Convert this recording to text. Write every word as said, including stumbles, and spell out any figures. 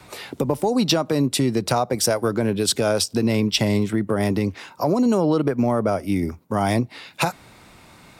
But before we jump into the topics that we're going to discuss, the name change, rebranding, I want to know a little bit more about you, Brian. How,